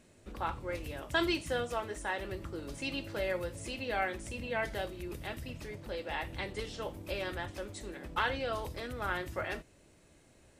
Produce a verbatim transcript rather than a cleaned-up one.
Clock radio. Some details on this item include C D player with C D R and C D R W, M P three playback, and digital A M F M tuner. Audio inline for M P three